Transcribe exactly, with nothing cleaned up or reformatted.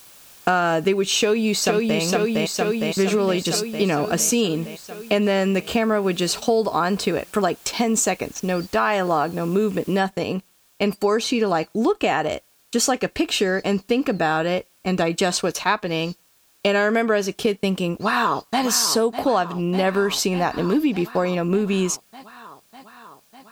uh, they would show you something, show you something, visually just, you know, a scene, and then the camera would just hold on to it for like ten seconds, no dialogue, no movement, nothing, and force you to like look at it, just like a picture, and think about it and digest what's happening. And I remember as a kid thinking, wow, that is so cool. I've never seen that in a movie before. You know, movies